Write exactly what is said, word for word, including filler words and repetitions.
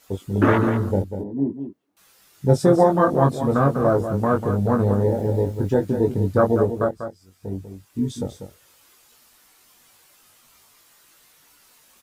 was moving. Now, say Walmart wants to monopolize the market in one area, and they've projected they can double their prices if they do so.